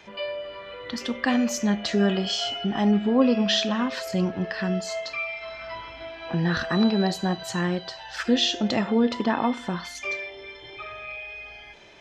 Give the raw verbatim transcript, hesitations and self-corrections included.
dass du ganz natürlich in einen wohligen Schlaf sinken kannst und nach angemessener Zeit frisch und erholt wieder aufwachst.